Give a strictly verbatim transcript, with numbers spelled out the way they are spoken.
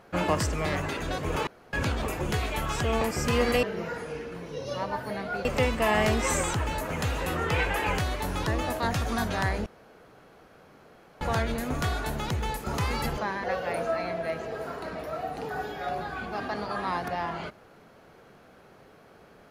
customer. So, see you later. Haba ko ng Peter, guys. Ay, papasok na, guys. Aquarium. Ito para, guys. Ayan, guys. Iba pa ng umaga.